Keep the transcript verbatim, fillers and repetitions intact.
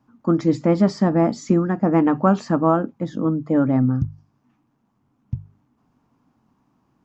Consisteix a saber si una cadena qualsevol és un teorema.